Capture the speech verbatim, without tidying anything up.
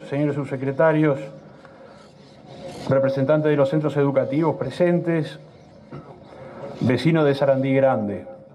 Señores subsecretarios, representantes de los centros educativos presentes, vecinos de Sarandí Grande,